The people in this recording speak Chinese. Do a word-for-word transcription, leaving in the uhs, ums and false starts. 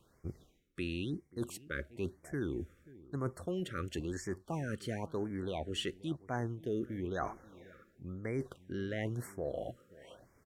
be expected to， 那么通常指的就是大家都预料或是一般都预料。make landfall